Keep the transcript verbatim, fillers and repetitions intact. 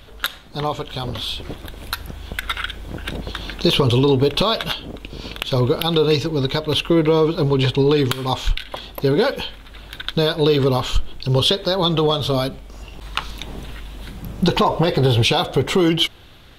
and off it comes. This one's a little bit tight, so we'll go underneath it with a couple of screwdrivers and we'll just lever it off. There we go. Now lever it off, and we'll set that one to one side. The clock mechanism shaft protrudes